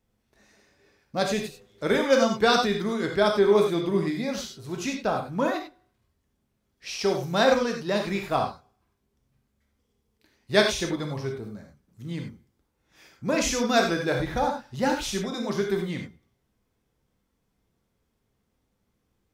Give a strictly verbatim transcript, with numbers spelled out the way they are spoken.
Значить, Римлянам п'ятий розділ, другий вірш, звучить так. Ми, що вмерли для гріха. Як ще будемо жити в ним? В нім? Ми, що вмерли для гріха, як ще будемо жити в нім?